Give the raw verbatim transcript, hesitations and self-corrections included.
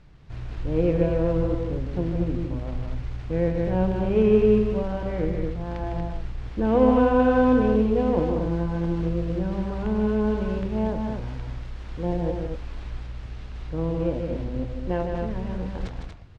They wrote to me for there's some deep water high. No money, no money, no money, help. Let us go get it. No, no, no.